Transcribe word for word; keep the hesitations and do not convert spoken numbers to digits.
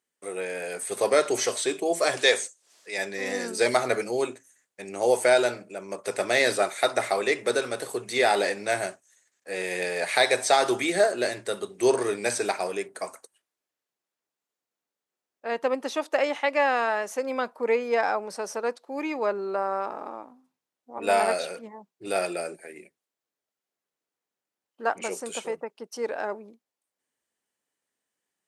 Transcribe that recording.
آآ في طبيعته وفي شخصيته وفي أهدافه، يعني إمم. زي ما إحنا بنقول إن هو فعلًا لمّا بتتميّز عن حد حواليك بدل ما تاخد دي على إنها آآ حاجة تساعده بيها، لأ أنت بتضُر الناس اللي حواليك أكتر. آآ طَب أنت شُفت أي حاجة سينما كورية أو مسلسلات كوري والّا والّا ما لكش لا، فيها؟ لا، لا الحقيقة. لأ، ما بس أنت شُفتش والله. فايتك كتير أوي.